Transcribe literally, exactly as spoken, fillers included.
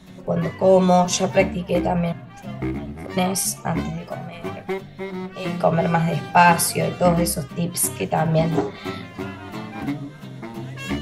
cuando como. Yo practiqué también antes de comer, eh, comer más despacio, y todos esos tips que también